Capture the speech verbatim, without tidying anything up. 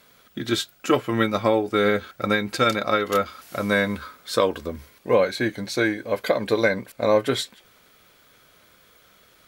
You just drop them in the hole there and then turn it over and then solder them. Right, so you can see I've cut them to length and I've just